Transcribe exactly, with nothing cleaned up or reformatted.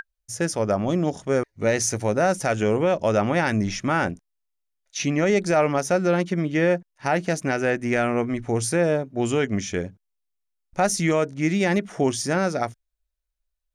اساس آدمای نخبه و استفاده از تجارب آدمای اندیشمند. چینی‌ها یک ضرب المثل دارن که میگه هر کس نظر دیگران رو میپرسه بزرگ میشه. پس یادگیری یعنی پرسیدن از افراد